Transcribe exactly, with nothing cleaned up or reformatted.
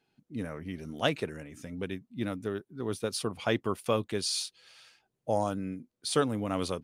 you know, he didn't like it or anything, but it, you know, there, there was that sort of hyper focus on, certainly when I was a